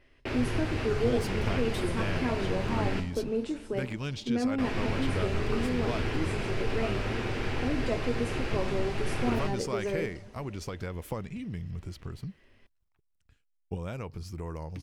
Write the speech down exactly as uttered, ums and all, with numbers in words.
In Scotty Brigade, Page top caliber home, but Major Flick, remembering that Pepper's game only one pieces of it rain, and rejected this proposal with the scorn that it deserved. I'm just like, hey, I would just like to have a fun evening with this person. Well, that opens the door to almost